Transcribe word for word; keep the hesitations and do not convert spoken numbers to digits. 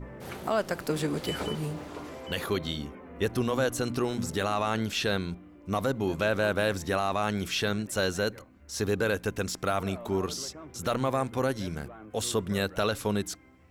Ale tak to v životě chodí. Nechodí. Je tu nové centrum Vzdělávání všem. Na webu w w w tečka vzdělávání všem tečka c z si vyberete ten správný kurz. Zdarma vám poradíme. Osobně, telefonicky.